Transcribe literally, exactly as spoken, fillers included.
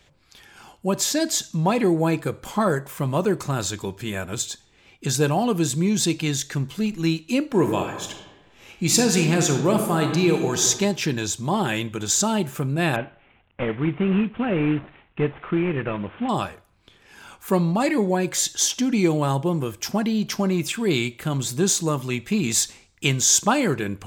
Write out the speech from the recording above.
What sets Meiderwijk apart from other classical pianists is that all of his music is completely improvised. He says he has a rough idea or sketch in his mind, but aside from that, everything he plays gets created on the fly. From Meiderwijk's studio album of twenty twenty-three comes this lovely piece, inspired in